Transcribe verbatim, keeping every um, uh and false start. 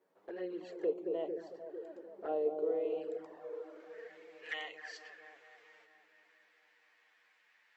And then you just click next. I agree. Next.